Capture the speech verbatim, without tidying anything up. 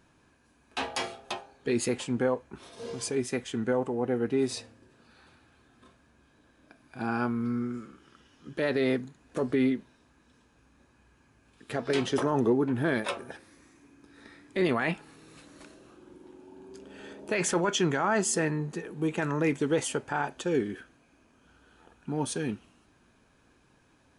B-section belt, or C-section belt, or whatever it is. Um, bad air, probably a couple of inches longer, wouldn't hurt. Anyway, thanks for watching, guys, and we're going to leave the rest for part two. More soon.